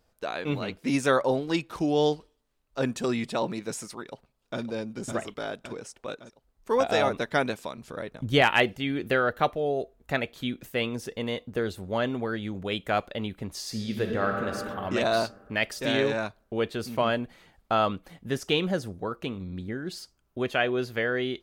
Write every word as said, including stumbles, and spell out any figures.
I'm mm-hmm. like, these are only cool until you tell me this is real. And then this right. is a bad twist. But for what they um, are, they're kind of fun for right now. Yeah, I do. There are a couple kind of cute things in it. There's one where you wake up and you can see the Darkness comics yeah. next to yeah, you, yeah. which is mm-hmm. fun. Um, this game has working mirrors, which I was very